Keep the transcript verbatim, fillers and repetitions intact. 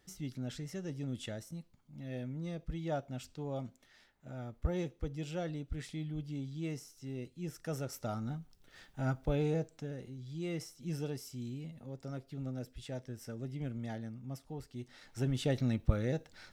Действительно, шестьдесят один участник. Мне приятно, что проект поддержали и пришли люди. Есть из Казахстана поэт, есть из России. Вот он активно у нас печатается. Владимир Мялин, московский замечательный поэт.